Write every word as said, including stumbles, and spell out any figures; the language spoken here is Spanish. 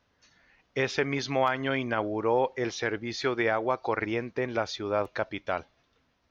Ese mismo año inauguró el servicio de agua corriente en la ciudad capital.